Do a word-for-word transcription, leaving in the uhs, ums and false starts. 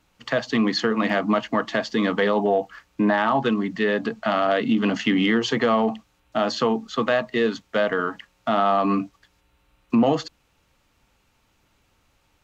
testing. We certainly have much more testing available now than we did uh, even a few years ago. Uh, so, so that is better. Um, most